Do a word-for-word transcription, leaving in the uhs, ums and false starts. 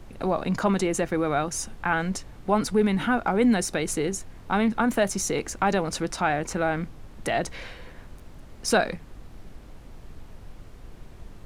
well, in comedy as everywhere else. And once women ha- are in those spaces, I mean, I'm thirty-six, I don't want to retire until I'm dead. So